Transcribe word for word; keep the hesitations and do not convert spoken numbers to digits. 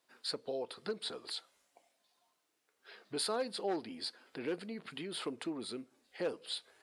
support themselves. Besides all these, the revenue produced from tourism helps